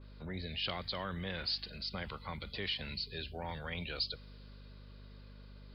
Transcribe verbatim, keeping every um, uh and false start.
The reason shots are missed in sniper competitions is wrong range estimation.